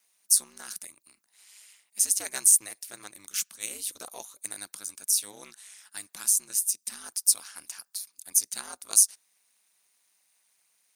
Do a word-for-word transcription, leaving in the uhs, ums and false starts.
zum Nachdenken. Es ist ja ganz nett, wenn man im Gespräch oder auch in einer Präsentation ein passendes Zitat zur Hand hat. Ein Zitat, was